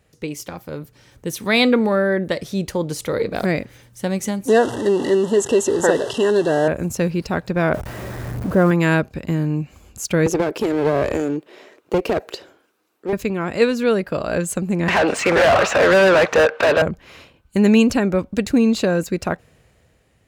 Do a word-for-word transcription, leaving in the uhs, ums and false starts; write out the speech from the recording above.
based off of this random word that he told the story about. Right. Does that make sense? Yeah. In, in his case, it was Perfect. like Canada. And so he talked about growing up and stories about Canada, and they kept riffing off. It was really cool. It was something I hadn't seen before, so I really liked it. But um, in the meantime, b- between shows, we talked